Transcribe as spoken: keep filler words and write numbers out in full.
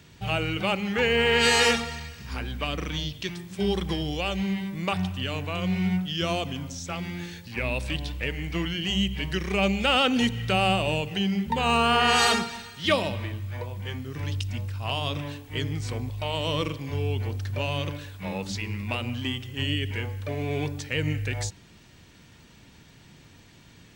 Halvan med, halva riket får gå an. Makt jag vann, ja minsann. Jag fick ändå lite granna nytta av min man. Jag vill ha en riktig kar, en som har något kvar av sin manlighet på tentex.